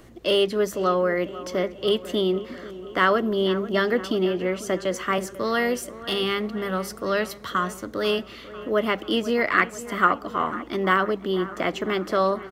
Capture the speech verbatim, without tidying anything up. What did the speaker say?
age was lowered to eighteen, that would mean younger teenagers such as high schoolers and middle schoolers possibly would have easier access to alcohol, and that would be detrimental